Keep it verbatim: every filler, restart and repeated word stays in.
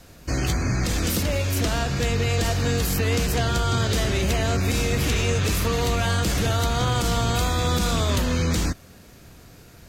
TikTok, baby, let the stays on. Let me help you heal before I'm gone.